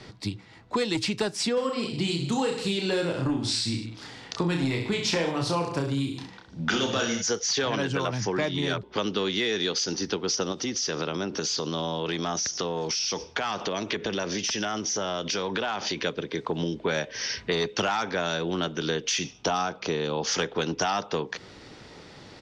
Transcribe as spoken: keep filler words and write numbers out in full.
quelle citazioni di due killer russi. Come dire, qui c'è una sorta di globalizzazione della follia. Quando ieri ho sentito questa notizia veramente sono rimasto scioccato, anche per la vicinanza geografica, perché comunque eh, Praga è una delle città che ho frequentato.